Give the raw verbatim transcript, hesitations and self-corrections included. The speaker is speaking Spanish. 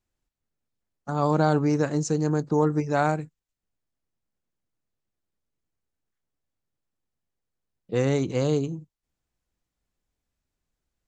Ahora olvida, enséñame tú a olvidar. Ey, ey.